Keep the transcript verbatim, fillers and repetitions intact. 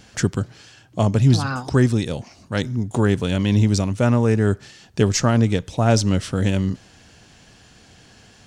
trooper. Uh, but he was wow. gravely ill, right? Gravely. I mean, he was on a ventilator. They were trying to get plasma for him.